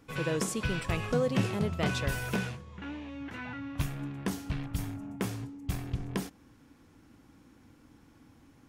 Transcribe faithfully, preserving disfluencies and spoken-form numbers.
for those seeking tranquility and adventure.